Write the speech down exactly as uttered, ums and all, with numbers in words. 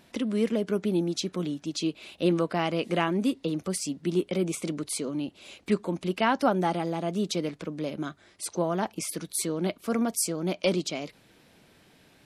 attribuirlo ai propri nemici politici e invocare grandi e impossibili redistribuzioni. Più complicato andare alla radice del problema: scuola, istruzione, formazione e ricerca.